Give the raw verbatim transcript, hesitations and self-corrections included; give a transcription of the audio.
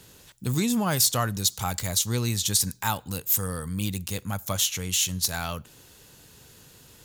The reason why I started this podcast really is just an outlet for me to get my frustrations out.